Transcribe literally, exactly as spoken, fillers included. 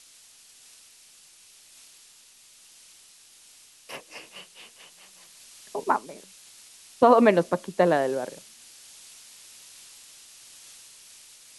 No mames. Todo menos Paquita, la del barrio.